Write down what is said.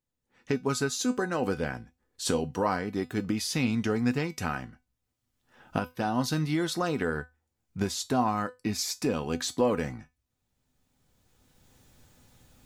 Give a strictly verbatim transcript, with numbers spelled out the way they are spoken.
It was a supernova then, so bright it could be seen during the daytime. A thousand years later, the star is still exploding.